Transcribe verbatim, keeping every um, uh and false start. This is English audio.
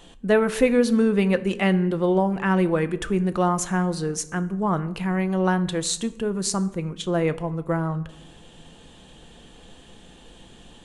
There were figures moving at the end of a long alleyway between the glass houses, and one, carrying a lantern, stooped over something which lay upon the ground.